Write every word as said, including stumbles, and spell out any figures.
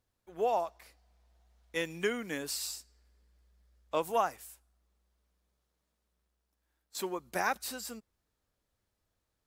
walk in newness of life. So what baptism